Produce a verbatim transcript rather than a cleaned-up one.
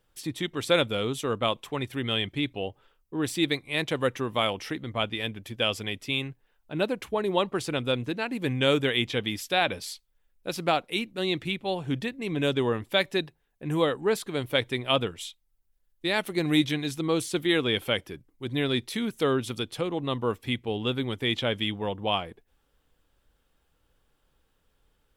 sixty-two percent of those, or about twenty-three million people, were receiving antiretroviral treatment by the end of two thousand eighteen. Another twenty-one percent of them did not even know their H I V status. That's about eight million people who didn't even know they were infected and who are at risk of infecting others. The African region is the most severely affected, with nearly two-thirds of the total number of people living with H I V worldwide.